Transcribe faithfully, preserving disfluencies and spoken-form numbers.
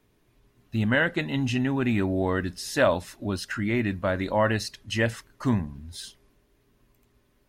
The American Ingenuity Award itself was created by the artist Jeff Koons.